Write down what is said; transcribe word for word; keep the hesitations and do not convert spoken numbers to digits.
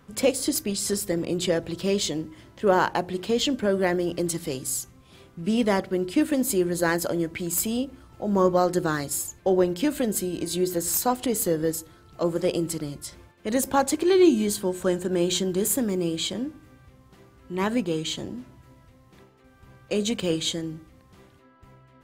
text-to-speech system into your application through our application programming interface, be that when QFluency resides on your P C or mobile device, or when QFluency is used as a software service over the internet. It is particularly useful for information dissemination, navigation, education,